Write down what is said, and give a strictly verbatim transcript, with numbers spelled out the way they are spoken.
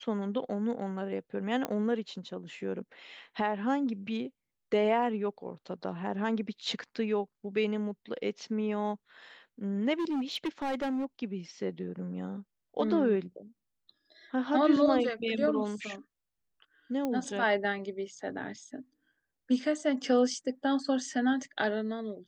sonunda onu onlara yapıyorum. Yani onlar için çalışıyorum. Herhangi bir değer yok ortada. Herhangi bir çıktı yok. Bu beni mutlu etmiyor. Ne bileyim hiçbir faydam yok gibi hissediyorum ya. O da Hmm. öyle. Ha, Ama hadi ne uzman olacak biliyor memur olmuş. musun? Ne Nasıl olacak? faydan gibi hissedersin? Birkaç sene çalıştıktan sonra sen artık aranan olacaksın.